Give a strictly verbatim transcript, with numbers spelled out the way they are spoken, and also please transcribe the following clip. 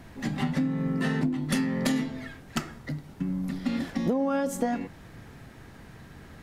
The words that